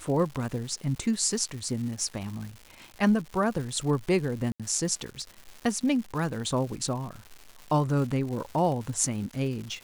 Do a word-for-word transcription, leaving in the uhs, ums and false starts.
four brothers and two sisters in this family, and the brothers were bigger than the sisters, as mink brothers always are, although they were all the same age.